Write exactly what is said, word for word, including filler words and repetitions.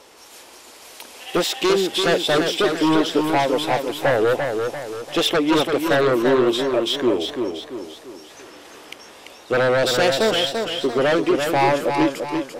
This scheme sets out strict rules that farmers have to follow, just like you have to follow rules at school. There are assessors who go around each farm